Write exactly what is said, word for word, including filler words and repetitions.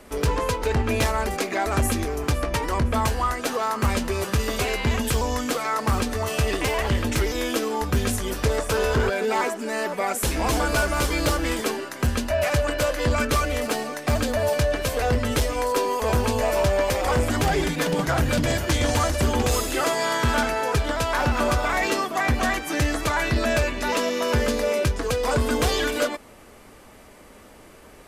Take me around the galaxy. Number one, you are my baby. Two, you are my queen. Three, you be simple. When I never see. All my life I be loving you. Every day be like honeymoon. Anyone prefer me, oh. Cause the way you do, can they make me want to hold your hand? I go buy you five nights, my lady. Cause the way you do.